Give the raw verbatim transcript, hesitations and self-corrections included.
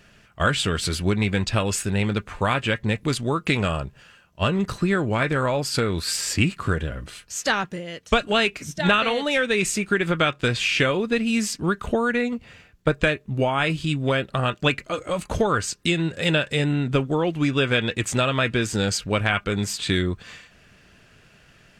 Our sources wouldn't even tell us the name of the project Nick was working on. Unclear why they're all so secretive. Stop it. But, like, Stop not it. only are they secretive about the show that he's recording, but that why he went on, like, of course, in in a, in the world we live in, it's none of my business what happens to